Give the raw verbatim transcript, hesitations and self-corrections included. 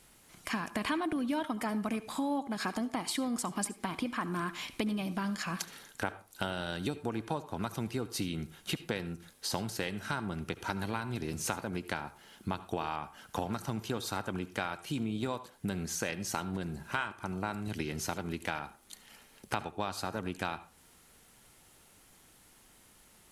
ค่ะแต่ถ้ามาดูยอดของการบริโภคนะคะตั้งแต่ช่วงสองพันสิบแปดที่ผ่านมาเป็นยังไงบ้างคะครับยอดบริโภคของนักท่องเที่ยวจีนคิดเป็น สองแสนห้าหมื่นแปดพัน ล้านเหรียญสหรัฐอเมริกามากกว่าของนักท่องเที่ยวสหรัฐอเมริกาที่มียอด หนึ่งแสนสามหมื่นห้าพัน ล้านเหรียญสหรัฐอเมริกาถ้าบอกว่าสหรัฐอเมริกา